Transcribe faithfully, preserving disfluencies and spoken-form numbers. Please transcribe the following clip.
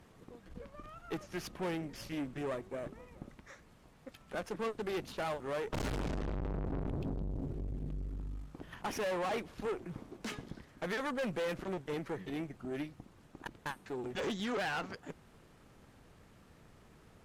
It's disappointing to see you be like that. That's supposed to be a child, right? I said right foot. Have you ever been banned from a game for hitting the gritty? Actually. You have.